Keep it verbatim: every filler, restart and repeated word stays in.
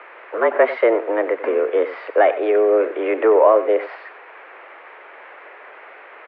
My question another to you is, like, you you do all this